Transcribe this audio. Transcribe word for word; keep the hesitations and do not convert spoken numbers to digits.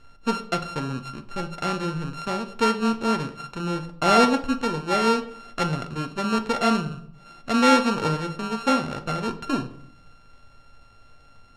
His Excellency Prince Andrew himself gave me orders to move all the people away and not leave them with the enemy, and there is an order from the Tsar about it too.